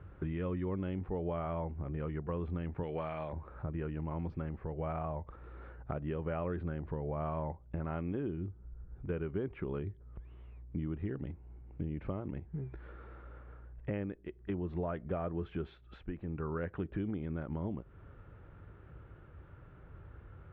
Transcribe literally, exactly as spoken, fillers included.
I'd yell your name for a while. I'd yell your brother's name for a while. I'd yell your mama's name for a while. I'd yell Valerie's name for a while. And I knew that eventually you would hear me and you'd find me. Mm. And it, it was like God was just speaking directly to me in that moment.